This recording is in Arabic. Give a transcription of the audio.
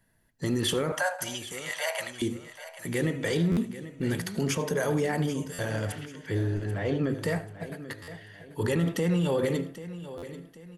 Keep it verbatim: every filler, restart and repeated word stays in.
لان الشغلانه بتاعتي هي ليها جانبين. جانب علمي، انك تكون شاطر قوي يعني آه، في العلم بتاعك. وجانب تاني هو جانب